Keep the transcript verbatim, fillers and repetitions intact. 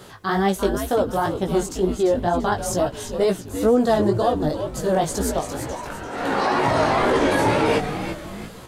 And I think with Philip Black and his team here at Bell Baxter, they've thrown down the gauntlet to the rest of Scotland.